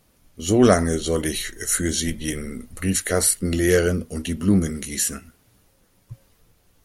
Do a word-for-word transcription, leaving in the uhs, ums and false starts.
So lange soll ich für Sie den Briefkasten leeren und die Blumen gießen.